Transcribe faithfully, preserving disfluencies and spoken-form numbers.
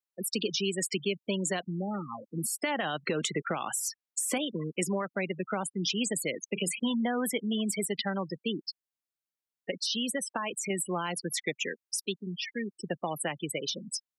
wants to get Jesus to give things up now instead of go to the cross. Satan is more afraid of the cross than Jesus is because he knows it means his eternal defeat. But Jesus fights his lies with Scripture, speaking truth to the false accusations.